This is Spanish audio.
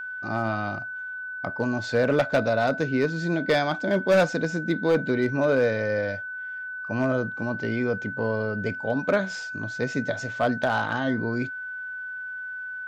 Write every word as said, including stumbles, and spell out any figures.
a, a conocer las cataratas y eso, sino que además también puedes hacer ese tipo de turismo de, ¿cómo, cómo te digo? Tipo de compras. No sé si te hace falta algo, ¿viste?